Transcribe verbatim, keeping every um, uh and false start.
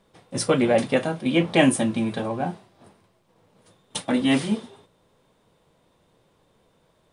इसको डिवाइड किया था, तो ये टेन सेंटीमीटर होगा और ये भी